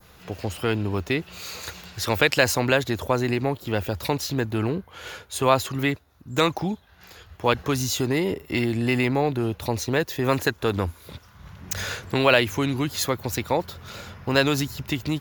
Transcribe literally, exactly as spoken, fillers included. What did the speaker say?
pour construire une nouveauté. Parce qu'en fait, l'assemblage des trois éléments qui va faire trente-six mètres de long sera soulevé d'un coup pour être positionné et l'élément de trente-six mètres fait vingt-sept tonnes. Donc voilà, il faut une grue qui soit conséquente. On a nos équipes techniques